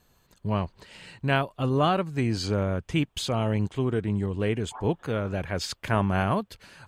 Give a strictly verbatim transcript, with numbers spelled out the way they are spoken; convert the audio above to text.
Wow. Now, a lot of these uh, tips are included in your latest book uh, that has come out.